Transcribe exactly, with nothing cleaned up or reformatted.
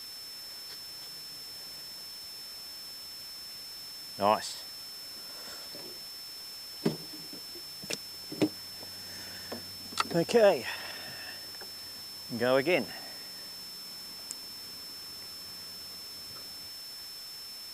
Nice. Okay, go again.